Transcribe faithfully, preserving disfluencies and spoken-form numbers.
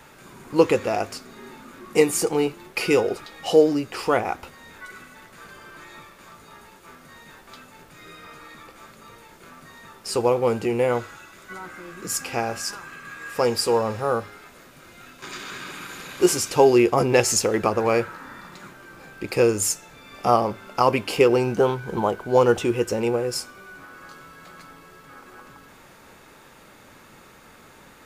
Look at that. Instantly killed. Holy crap. So what I want to do now is cast Flame Sword on her. This is totally unnecessary, by the way, because um, I'll be killing them in like one or two hits anyways.